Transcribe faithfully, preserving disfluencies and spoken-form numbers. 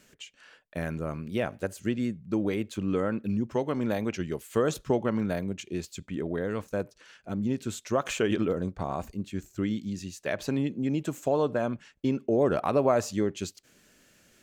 And um, yeah, that's really the way to learn a new programming language, or your first programming language, is to be aware of that. Um, you need to structure your learning path into three easy steps, and you, you need to follow them in order. Otherwise, you're just